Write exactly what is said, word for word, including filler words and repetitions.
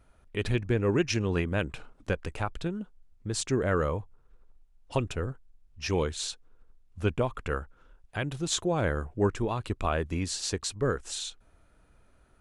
It had been originally meant that the captain, Mister Arrow, Hunter, Joyce, the doctor, and the squire were to occupy these six berths.